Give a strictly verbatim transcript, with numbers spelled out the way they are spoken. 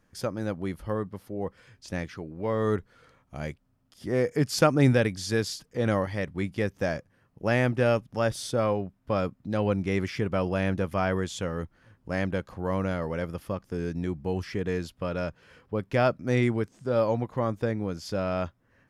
something that we've heard before. It's an actual word. Like, it's something that exists in our head. We get that. Lambda, less so, but no one gave a shit about Lambda virus or Lambda Corona or whatever the fuck the new bullshit is. But uh, what got me with the Omicron thing was uh,